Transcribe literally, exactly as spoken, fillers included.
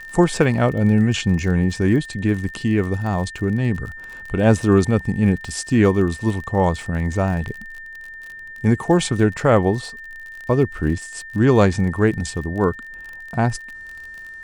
Before setting out on their mission journeys, they used to give the key of the house to a neighbor, but as there was nothing in it to steal, there was little cause for anxiety. In the course of their travels, other priests, realizing the greatness of the work, asked